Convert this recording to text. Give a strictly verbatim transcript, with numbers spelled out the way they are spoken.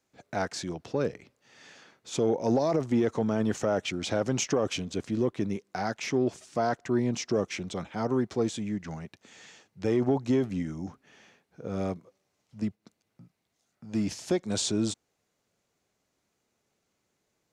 axial play. So a lot of vehicle manufacturers have instructions. If you look in the actual factory instructions on how to replace a U-joint, they will give you uh, the, the thicknesses